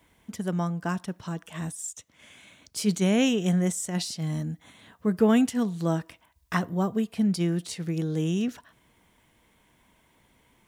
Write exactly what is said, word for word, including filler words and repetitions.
To the Mongata podcast. Today in this session, we're going to look at what we can do to relieve